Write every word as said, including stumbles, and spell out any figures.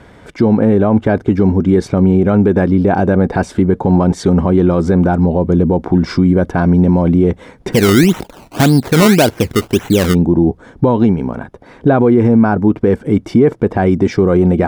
جمعه اعلام کرد که جمهوری اسلامی ایران به دلیل عدم تصویب کنوانسیون‌های لازم در مقابله با پولشویی و تأمین مالی تروریسم همچنان در فهرست سیاه این گروه باقی می‌ماند. لوایح مربوط به اف ای تی اف به تایید شورای نگهبان